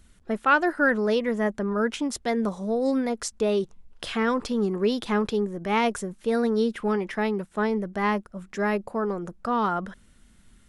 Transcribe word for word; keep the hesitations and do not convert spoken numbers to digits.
My father heard later that the merchant spent the whole next day counting and recounting the bags and filling each one and trying to find the bag of dried corn on the cob.